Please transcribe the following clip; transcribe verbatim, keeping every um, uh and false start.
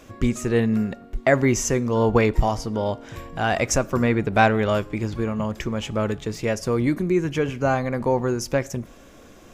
beats it in every single way possible, uh, except for maybe the battery life, because we don't know too much about it just yet. So you can be the judge of that. I'm going to go over the specs and